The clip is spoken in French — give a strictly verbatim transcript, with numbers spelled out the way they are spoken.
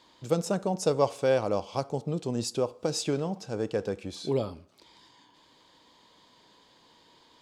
vingt-cinq ans de savoir-faire, alors raconte-nous ton histoire passionnante avec Attacus. Oula.